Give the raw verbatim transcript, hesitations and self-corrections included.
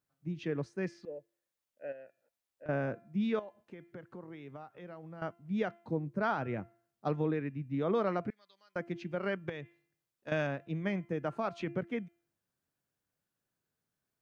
dice lo stesso eh, eh, Dio che percorreva era una via contraria al volere di Dio. Allora la prima domanda che ci verrebbe eh, in mente da farci è perché